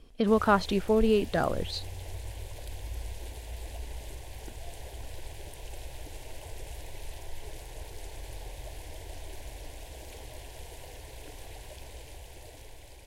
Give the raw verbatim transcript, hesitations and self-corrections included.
It will cost you forty-eight dollars.